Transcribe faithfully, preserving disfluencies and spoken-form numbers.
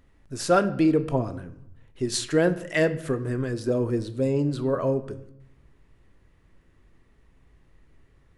The sun beat upon him. His strength ebbed from him as though his veins were open.